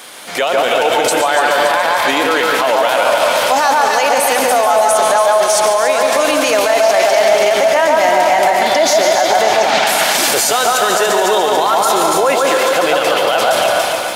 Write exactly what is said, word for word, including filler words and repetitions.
Gunman opens fire at Pack Theater in Colorado. We'll have the latest info on this development story, including the alleged identity of the gunman and the condition of the victim. The sun turns into a little monsoon moisture coming up at eleven.